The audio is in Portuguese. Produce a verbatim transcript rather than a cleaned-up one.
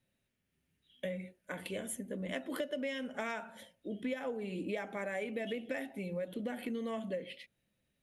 É, aqui é assim também. É porque também a, a- o Piauí e a Paraíba é bem pertinho, é tudo aqui no Nordeste.